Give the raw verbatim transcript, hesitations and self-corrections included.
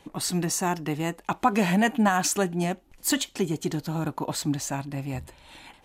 osmdesát devět a pak hned následně, co četli děti do toho roku osmdesát devět?